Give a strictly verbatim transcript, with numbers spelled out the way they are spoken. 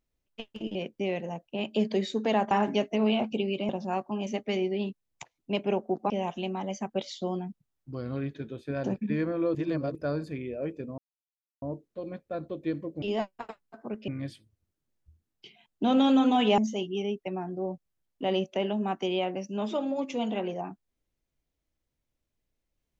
Eh, de verdad que estoy súper atada, ya te voy a escribir estresada con ese pedido y me preocupa quedarle mal a esa persona. Bueno, listo, entonces dale, Entonces, escríbemelo, dile empatado enseguida, ¿viste? No, no tomes tanto tiempo con cuida, porque con eso. no, no, no, no, ya enseguida y te mando la lista de los materiales. No son muchos en realidad.